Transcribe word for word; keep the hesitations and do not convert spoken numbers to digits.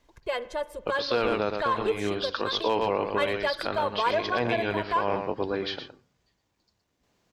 Observe that common use crossover operates cannot change any uniform population.